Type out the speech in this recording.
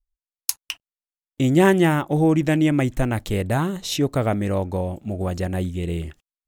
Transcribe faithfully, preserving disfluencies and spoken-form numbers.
Inyanya ũhũrithanie maita na kenda ciokaga mĩrongo mũgwanja na igĩrĩ.